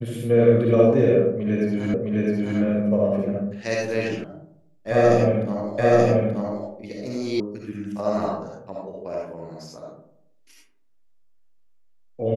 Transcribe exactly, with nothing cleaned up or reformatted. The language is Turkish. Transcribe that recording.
Üstüne ödül aldı ya. Milletin ünlü, milletin ünlü falan filan. Head Ranger mı? Evet, Ha, evet. Tam o, evet, evet. Tam o ya en iyi ödülünü falan aldı. Tam o performansla.